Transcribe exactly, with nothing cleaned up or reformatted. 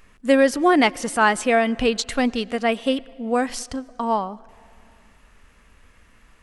There is one exercise here on page twenty that I hate worst of all.